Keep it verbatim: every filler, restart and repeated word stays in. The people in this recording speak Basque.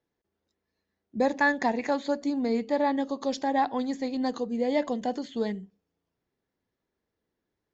Bertan Karrika auzotik Mediterraneoko kostara oinez egindako bidaia kontatu zuen.